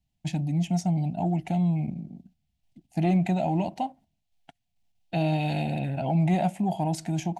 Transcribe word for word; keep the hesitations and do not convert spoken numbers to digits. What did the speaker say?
ما شدنيش مثلا من اول كام فريم كده او لقطه، آه، اقوم جاي قافله وخلاص كده شكرا.